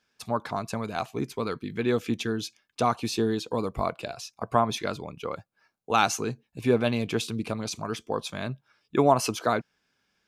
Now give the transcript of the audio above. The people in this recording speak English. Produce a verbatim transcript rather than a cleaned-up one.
to more content with athletes, whether it be video features, docuseries, or other podcasts. I promise you guys will enjoy. Lastly, if you have any interest in becoming a smarter sports fan, you'll want to subscribe.